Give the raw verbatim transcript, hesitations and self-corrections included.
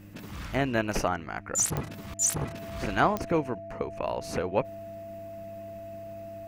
and then assign macro. So now let's go over profiles. So what